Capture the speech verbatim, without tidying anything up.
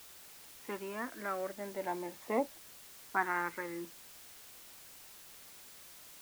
sería la Orden de la Merced para la redención.